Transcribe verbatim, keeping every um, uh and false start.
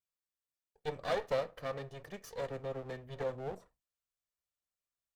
Im Alter kamen die Kriegserinnerungen wieder hoch.